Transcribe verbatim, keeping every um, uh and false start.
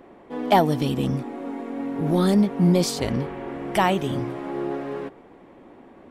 Elevating. One mission guiding.